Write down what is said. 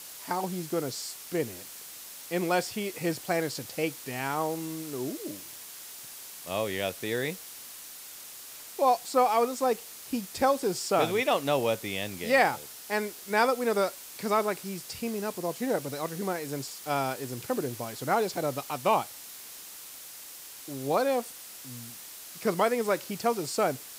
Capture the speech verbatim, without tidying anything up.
how he's going to spin it. Unless he his plan is to take down... Ooh. Oh, you got a theory? Well, so I was just like, he tells his son... Because we don't know what the end game yeah. is. Yeah, and now that we know the... Because I was like, he's teaming up with Ultra Humanite, but the Ultra Humanite is in, uh, is in Pemberton fight. So now I just had a, a thought. What if... Because my thing is like, he tells his son,